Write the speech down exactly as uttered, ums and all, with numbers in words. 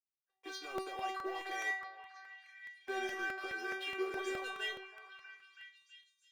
Just knows that, like, well, okay, then every president should go to jail.